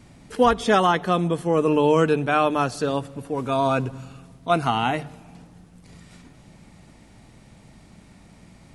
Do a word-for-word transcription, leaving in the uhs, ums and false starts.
What shall I come before the Lord and bow myself before God on high?